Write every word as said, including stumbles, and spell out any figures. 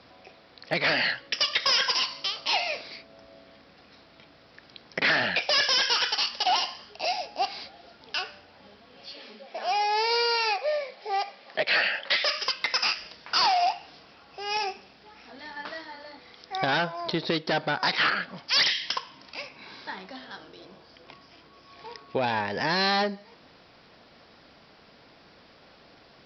Hả? Chị suy chập à? Ai khả? Tại cái hàng biển.晚安。